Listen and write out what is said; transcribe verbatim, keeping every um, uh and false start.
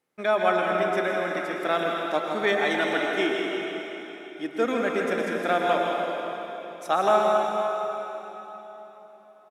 వాళ్ళు నటించినటువంటి చిత్రాలు తక్కువే అయినప్పటికీ ఇద్దరూ నటించిన చిత్రాల్లో చాలా